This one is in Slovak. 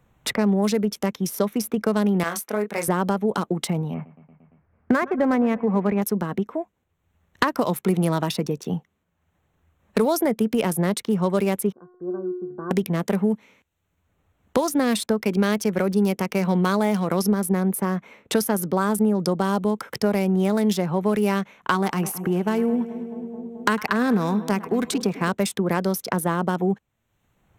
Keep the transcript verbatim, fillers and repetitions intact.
Čka môže byť taký sofistikovaný nástroj pre zábavu a učenie. Máte doma nejakú hovoriacu bábiku? Ako ovplyvnila vaše deti? Rôzne typy a značky hovoriacich a spievajúcich bábik na trhu. Poznáš to, keď máte v rodine takého malého rozmaznanca, čo sa zbláznil do bábok, ktoré nielenže hovoria, ale aj spievajú? Ak áno, tak určite chápeš tú radosť a zábavu,